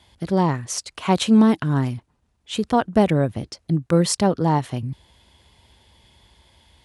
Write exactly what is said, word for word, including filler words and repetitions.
At last, catching my eye, she thought better of it and burst out laughing.